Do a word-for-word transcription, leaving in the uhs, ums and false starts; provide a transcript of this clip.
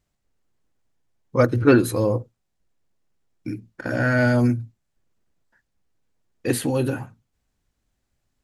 وقت خلص اه. آم، اسمه ايه ده؟